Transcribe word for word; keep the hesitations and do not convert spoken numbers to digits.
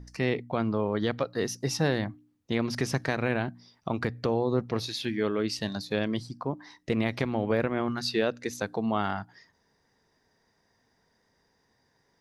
Es que cuando ya pa- es, esa, digamos que esa carrera, aunque todo el proceso yo lo hice en la Ciudad de México, tenía que moverme a una ciudad que está como a